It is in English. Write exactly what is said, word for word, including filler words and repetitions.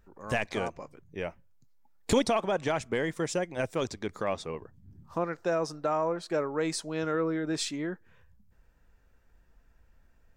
that good. Top of it. Yeah. Can we talk about Josh Berry for a second? I feel like it's a good crossover. one hundred thousand dollars. Got a race win earlier this year.